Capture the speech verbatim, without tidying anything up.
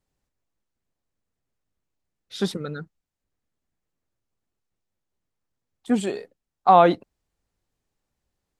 是什么呢？就是哦，